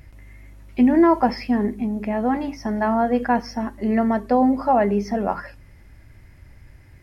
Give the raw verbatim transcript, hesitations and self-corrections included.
En una ocasión en que Adonis andaba de caza, lo mató un jabalí salvaje.